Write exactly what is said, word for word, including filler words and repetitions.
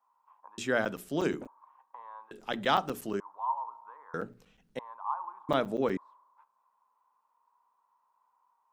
This year I had the flu. And I got the flu while I was there, and I lose my voice